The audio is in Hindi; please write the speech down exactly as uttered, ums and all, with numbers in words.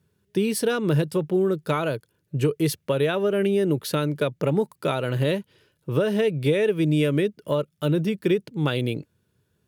तीसरा महत्वपूर्ण कारक जो इस पर्यावरणीय नुकसान का प्रमुख कारण है, वह है गैर विनियमित और अनधिकृत माइनिंग।